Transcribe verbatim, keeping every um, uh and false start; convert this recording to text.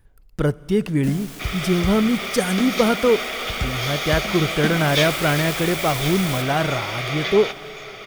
प्रत्येक वेळी जेव्हा मी चांदी पाहतो तेव्हा त्या कुरतडणाऱ्या प्राण्याकडे पाहून मला राग येतो.